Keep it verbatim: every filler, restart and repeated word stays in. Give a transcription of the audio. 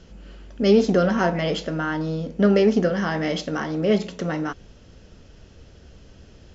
maybe he don't know how to manage the money no maybe he don't know how to manage the money maybe I just give him my money